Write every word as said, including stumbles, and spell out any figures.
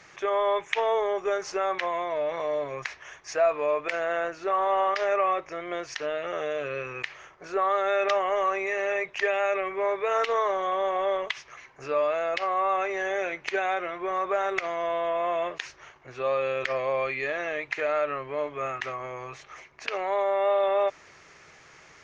تو فوق سماست، ثواب ظاهرات مثل ظاهرای کرب و بلاست، ظاهرای کرب و بلاست، ظاهرای کرب و بلاست. تو